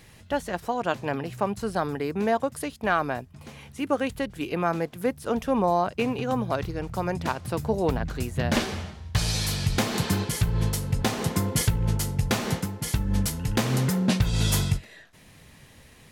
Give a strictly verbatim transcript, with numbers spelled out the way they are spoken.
Das erfordert nämlich vom Zusammenleben mehr Rücksichtnahme. Sie berichtet wie immer mit Witz und Humor in ihrem heutigen Kommentar zur Corona-Krise.